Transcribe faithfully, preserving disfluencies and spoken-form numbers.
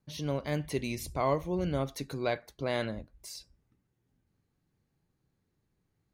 dimensional entities powerful enough to collect planets.